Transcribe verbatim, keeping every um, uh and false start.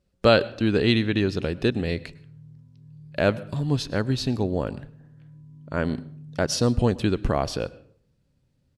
But through the eighty videos that I did make, ev- almost every single one, I'm at some point through the process,